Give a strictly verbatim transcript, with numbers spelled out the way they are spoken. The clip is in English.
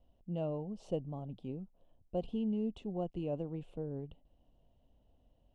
"No," said Montague, but he knew to what the other referred.